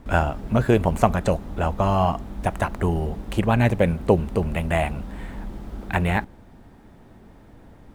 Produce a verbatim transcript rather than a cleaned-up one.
เ, เมื่อคืนผมส่องกระจกแล้วก็จับจับดูคิดว่าน่าจะเป็นตุ่มตุ่มแดงๆอันเนี้ย